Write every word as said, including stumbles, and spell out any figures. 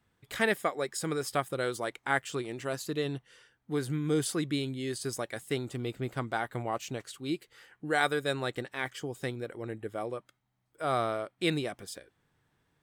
it kind of felt like some of the stuff that I was like actually interested in was mostly being used as like a thing to make me come back and watch next week, rather than like an actual thing that I want to develop uh, in the episode.